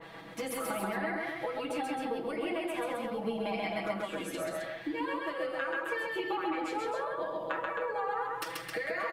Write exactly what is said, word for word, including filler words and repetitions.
Disclaimer, what you tell people, we're going to tell people we met at the grocery store. No, but I'm telling people I met you at local.